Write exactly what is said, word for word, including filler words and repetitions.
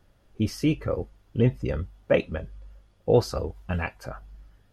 His sequel, "Lithium", Bateman, also an actor.